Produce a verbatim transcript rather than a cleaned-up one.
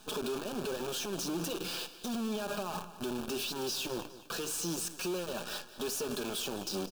notre domaine de la notion de dignité. Il n'y a pas de définition précise, claire de cette notion de dignité.